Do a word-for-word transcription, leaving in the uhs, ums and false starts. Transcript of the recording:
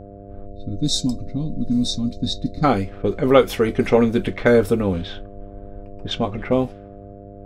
So this smart control we're going to assign to this decay, for envelope three controlling the decay of the noise. This smart control